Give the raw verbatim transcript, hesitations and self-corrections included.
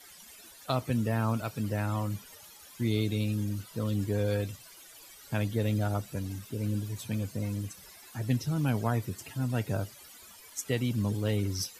up and down, up and down, creating, feeling good, kind of getting up and getting into the swing of things. I've been telling my wife it's kind of like a steady malaise